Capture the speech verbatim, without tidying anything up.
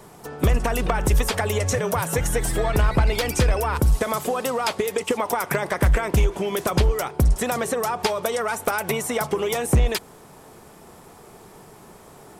Mentally bad, physically a cheddar wa six six four na ba ne yentere wa. Them afford the rap e betwe makwa crank aka crank e ku metabora. Tina me say rap or be rasta D C apono yensin.